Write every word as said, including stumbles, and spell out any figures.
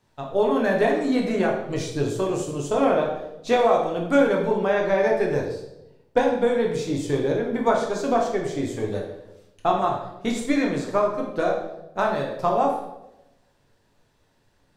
Onu neden yedi yapmıştır sorusunu sorarak cevabını böyle bulmaya gayret ederiz. Ben böyle bir şey söylerim, bir başkası başka bir şey söyler. Ama hiçbirimiz kalkıp da hani tavaf